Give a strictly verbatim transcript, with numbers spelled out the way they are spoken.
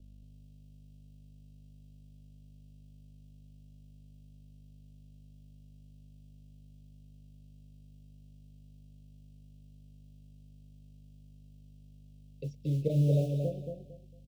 Est-ce qu'il gagne la